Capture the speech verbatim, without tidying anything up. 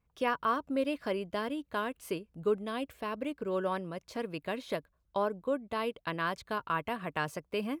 क्या आप मेरे ख़रीदारी कार्ट से good night fabric roll on मच्छर विकर्षक और गुडडाइट अनाज का आटा हटा सकते हैं?